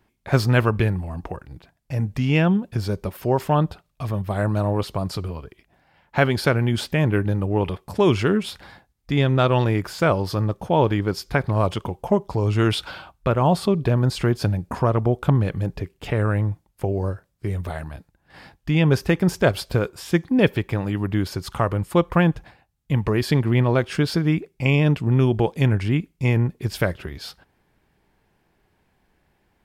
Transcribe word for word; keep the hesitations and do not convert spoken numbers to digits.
has never been more important, and Diem is at the forefront of environmental responsibility. Having set a new standard in the world of closures, Diem not only excels in the quality of its technological cork closures, but also demonstrates an incredible commitment to caring for the environment. Diem has taken steps to significantly reduce its carbon footprint, embracing green electricity and renewable energy in its factories.